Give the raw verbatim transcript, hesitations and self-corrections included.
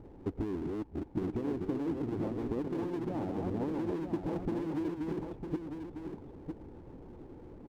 If you're